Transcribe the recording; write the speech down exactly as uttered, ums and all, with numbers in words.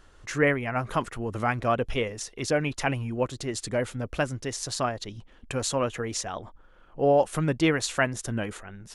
Dreary and uncomfortable the Vanguard appears, it's only telling you what it is to go from the pleasantest society to a solitary cell, or from the dearest friends to no friends.